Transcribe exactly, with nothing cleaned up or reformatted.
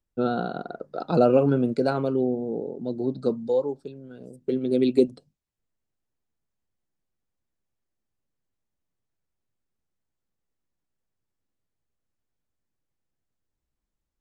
على الرغم من كده عملوا مجهود جبار، وفيلم فيلم جميل جدا.